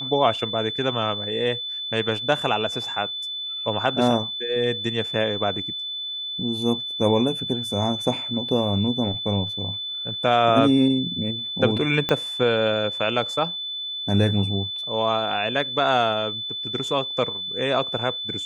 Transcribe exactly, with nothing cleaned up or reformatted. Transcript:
حبه عشان بعد كده ما ما ايه ما يبقاش دخل على اساس حد، ومحدش عارف اه ايه الدنيا فيها ايه بعد كده. بالظبط. طب والله فكرة صح، صح، نقطة نقطة محترمة بصراحة. انت يعني ماشي انت بتقول قول. ان انت في في علاج صح؟ علاج مظبوط. هو علاج بقى انت بتدرسه اكتر ايه؟ اكتر حاجه بتدرسه